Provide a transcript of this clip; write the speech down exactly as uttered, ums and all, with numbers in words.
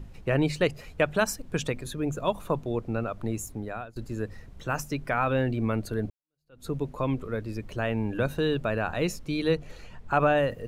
Ja, nicht schlecht. Ja, Plastikbesteck ist übrigens auch verboten dann ab nächstem Jahr. Also diese Plastikgabeln, die man zu den Pommes dazu bekommt oder diese kleinen Löffel bei der Eisdiele. Aber